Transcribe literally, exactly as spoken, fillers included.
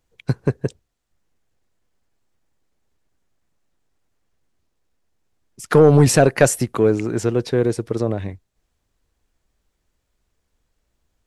Es como muy sarcástico, es- eso es lo chévere de ese personaje.